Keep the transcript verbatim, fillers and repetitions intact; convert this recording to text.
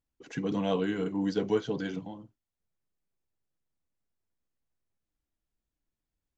Tu vas dans la rue euh, où ils aboient sur des gens.